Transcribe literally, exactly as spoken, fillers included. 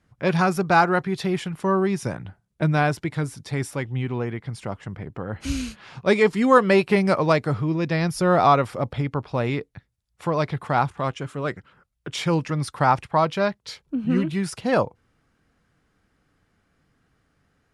It has a bad reputation for a reason. And that is because it tastes like mutilated construction paper. Like if you were making like a hula dancer out of a paper plate for like a craft project, for like a children's craft project, mm-hmm. you'd use kale.